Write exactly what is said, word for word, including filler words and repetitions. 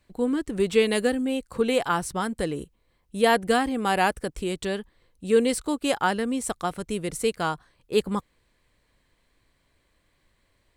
حکومت وجے نگر میں کھلے آسمان تلے یادگار عمارات کا تھیٹر یونیسکو کے عالمی ثقافتی ورثے کا ایک مقام